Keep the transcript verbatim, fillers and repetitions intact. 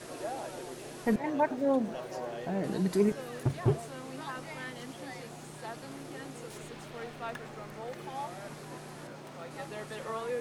كمان برضو آه، بتقولي Yeah, so we have planned entry to seven p m, so six forty-five is our roll call. Uh, get there a bit earlier